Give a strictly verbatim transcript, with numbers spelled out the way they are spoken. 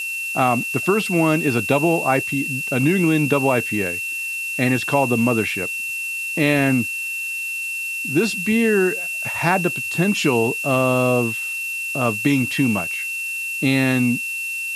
Um, the first one is a double I P, a New England double I P A, and it's called the Mothership. And this beer had the potential of of being too much. And